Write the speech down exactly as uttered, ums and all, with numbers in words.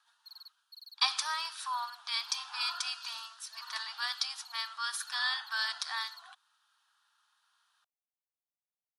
Ettore formed deputy things with the Liberties members Karl Barth and